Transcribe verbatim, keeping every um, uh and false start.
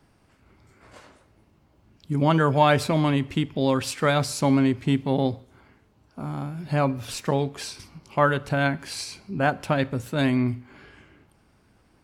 You wonder why so many people are stressed, so many people uh, have strokes, heart attacks, that type of thing.